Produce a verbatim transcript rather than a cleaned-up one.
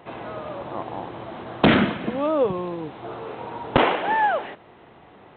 Oh. Whoa.